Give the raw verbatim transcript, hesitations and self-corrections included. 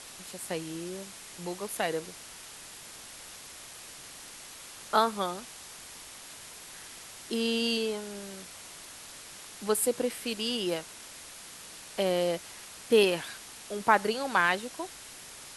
Deixa eu sair. Buga o cérebro. Aham. Uhum. E você preferia é, ter um padrinho mágico